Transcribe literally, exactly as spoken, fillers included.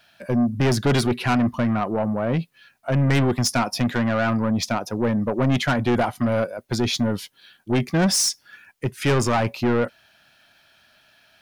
and be as good as we can in playing that one way. And maybe we can start tinkering around when you start to win. But when you try to do that from a, a position of weakness, it feels like you're